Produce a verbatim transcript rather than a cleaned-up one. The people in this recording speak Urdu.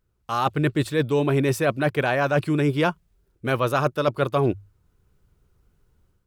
آپ نے پچھلے دو مہینے سے اپنا کرایہ ادا کیوں نہیں کیا؟ میں وضاحت طلب کرتا ہوں۔